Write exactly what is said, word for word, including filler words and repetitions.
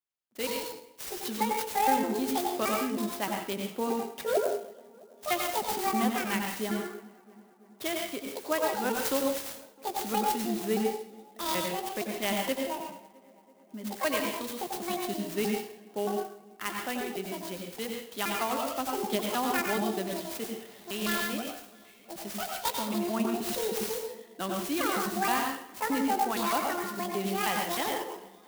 Qu'est-ce que, quoi de votre tour tu vas utiliser? Euh, tu peux être créatif, mais c'est quoi les ressources que tu peux utiliser pour atteindre tes objectifs? Puis encore là, je pense que c'est une question d'avoir des objectifs réalistes. C'est ce qui sont mes points. Donc si on se bat, si on est des points bas, c'est des réalistes,